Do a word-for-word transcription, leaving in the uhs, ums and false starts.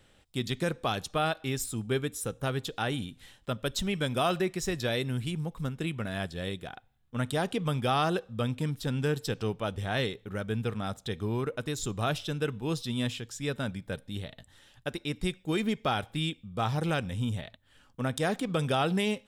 ਕਿ ਜੇਕਰ ਭਾਜਪਾ ਇਸ ਸੂਬੇ ਵਿੱਚ ਸੱਤਾ ਵਿੱਚ ਆਈ ਤਾਂ ਪੱਛਮੀ ਬੰਗਾਲ ਦੇ ਕਿਸੇ ਜਾਏ ਨੂੰ ਹੀ ਮੁੱਖ ਮੰਤਰੀ ਬਣਾਇਆ ਜਾਏਗਾ। ਉਨ੍ਹਾਂ ਕਿਹਾ ਕਿ ਬੰਗਾਲ ਬੰਕਿਮ ਚੰਦਰ ਚਟੋਪਾਧਿਆਏ, ਰਵਿੰਦਰਨਾਥ ਟੈਗੋਰ ਅਤੇ ਸੁਭਾਸ਼ ਚੰਦਰ ਬੋਸ ਜਿਹੀਆਂ ਸ਼ਖਸੀਅਤਾਂ ਦੀ ਧਰਤੀ ਹੈ ਅਤੇ ਇੱਥੇ ਕੋਈ ਵੀ ਭਾਰਤੀ ਬਾਹਰਲਾ ਨਹੀਂ ਹੈ। ਉਨ੍ਹਾਂ ਕਿਹਾ ਕਿ ਬੰਗਾਲ ਨੇ